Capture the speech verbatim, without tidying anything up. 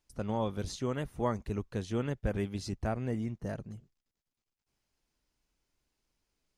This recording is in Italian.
Questa nuova versione fu anche l'occasione per rivisitarne gli interni.